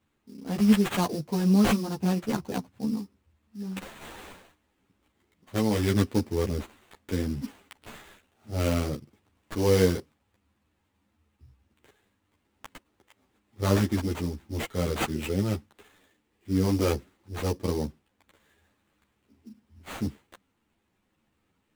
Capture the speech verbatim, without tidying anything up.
rizika u kojoj možemo napraviti jako, jako puno. Da. Evo jedna popularna tema. A, to je razlika između muškaraca i žena i onda zapravo